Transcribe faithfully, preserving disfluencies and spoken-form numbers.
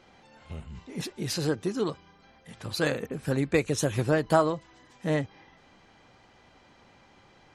Uh-huh. Y, y ese es el título. Entonces, Felipe, que es el jefe de Estado, eh,